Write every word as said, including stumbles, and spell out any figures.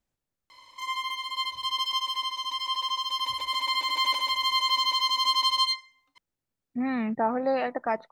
হুম, তাহলে একটা কাজ